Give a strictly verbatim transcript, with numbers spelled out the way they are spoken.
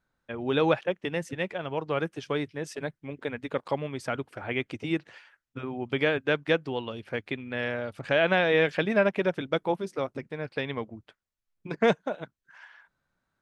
ولو احتجت ناس هناك، انا برضو عرفت شويه ناس هناك ممكن اديك ارقامهم يساعدوك في حاجات كتير. وبجد ده بجد والله. فكن فانا خلينا انا كده في الباك اوفيس، لو احتجتني هتلاقيني موجود.